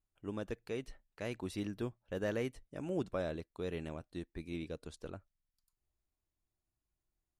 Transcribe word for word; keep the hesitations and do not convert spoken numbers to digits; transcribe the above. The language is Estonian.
lumetõkkeid, käigusildu, redeleid ja muud vajalikku erinevat tüüpi kivikatustele.